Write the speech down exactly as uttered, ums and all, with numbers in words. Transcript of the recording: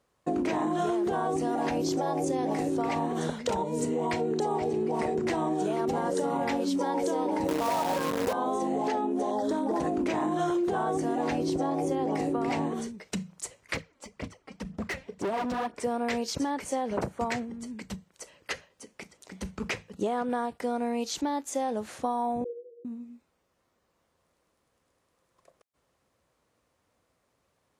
gonna reach my telephone. Yeah, I'm not gonna reach my telephone. Gonna reach my telephone. Yeah, I'm not gonna reach my telephone. Yeah, I'm not gonna reach my telephone.